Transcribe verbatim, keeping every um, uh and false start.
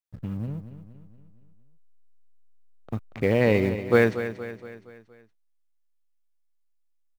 Ujú. Ok, pues